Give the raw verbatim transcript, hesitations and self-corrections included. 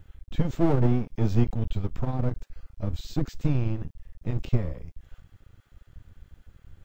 two forty is equal to the product of sixteen and k.